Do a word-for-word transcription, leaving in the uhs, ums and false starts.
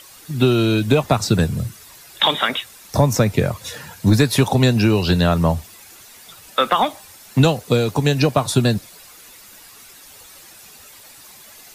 de, d'heures par semaine? trente-cinq. trente-cinq heures. Vous êtes sur combien de jours généralement? euh, Par an? Non, euh, combien de jours par semaine?